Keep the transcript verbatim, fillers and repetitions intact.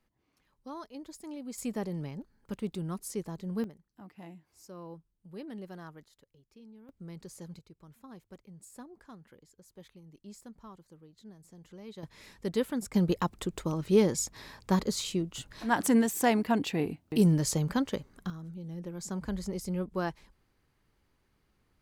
Well, interestingly, we see that in men, but we do not see that in women. Okay. So women live on average to eighty in Europe, men to seventy-two point five. But in some countries, especially in the eastern part of the region and Central Asia, the difference can be up to twelve years. That is huge. And that's in the same country? In the same country. Um, you know, there are some countries in Eastern Europe where